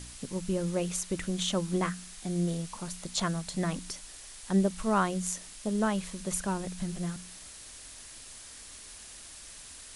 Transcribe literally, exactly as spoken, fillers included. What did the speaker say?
It will be a race between Chauvelin and me across the channel tonight, and the prize, the life of the Scarlet Pimpernel.